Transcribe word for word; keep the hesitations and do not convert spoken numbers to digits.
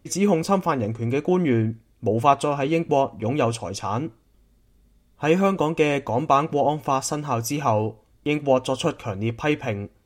指控侵犯人權嘅官員無法再喺英國擁有財產。喺香港嘅港版國安法生效之後，英國作出強烈批評，